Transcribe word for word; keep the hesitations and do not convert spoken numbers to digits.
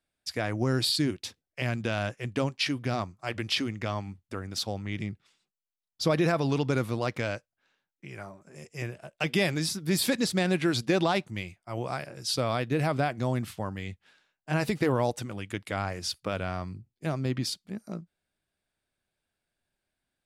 this guy, wear a suit and, uh, and don't chew gum. I'd been chewing gum during this whole meeting. So I did have a little bit of a, like a, you know, and again, these, these fitness managers did like me. I, I, so I did have that going for me. And I think they were ultimately good guys, but, um, you know, maybe, you know,